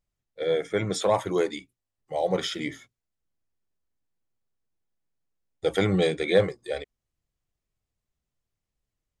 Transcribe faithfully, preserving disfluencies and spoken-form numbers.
آه، فيلم صراع في الوادي مع عمر الشريف. ده فيلم ده جامد يعني.